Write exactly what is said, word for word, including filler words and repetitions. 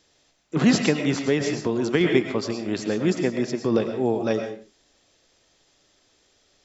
risk can be very simple. It's very big for saying risk. Like risk can be simple, like oh, like